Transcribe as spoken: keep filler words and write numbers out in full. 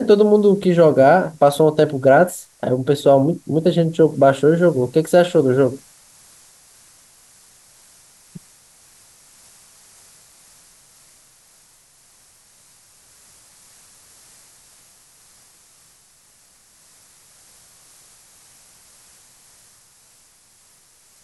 todo mundo que jogar, passou um tempo grátis. Aí um pessoal, mu- muita gente jogou- baixou e jogou. O que que você achou do jogo?